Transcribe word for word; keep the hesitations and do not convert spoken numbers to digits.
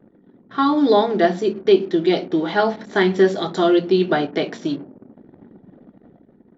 How long does it take to get to Health Sciences Authority by taxi?